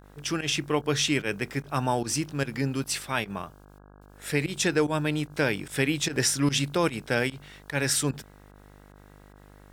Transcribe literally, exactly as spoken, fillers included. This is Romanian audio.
ciune și propășire decât am auzit mergându-ți faima. Ferice de oamenii tăi, ferice de slujitorii tăi care sunt